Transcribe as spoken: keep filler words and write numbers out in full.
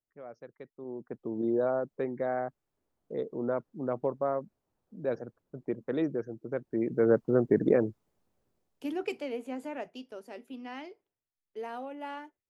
que va a hacer que tu, que tu vida tenga eh, una, una forma de hacerte sentir feliz, de hacerte sentir, de hacerte sentir bien. ¿Qué es lo que te decía hace ratito? O sea, al final, la ola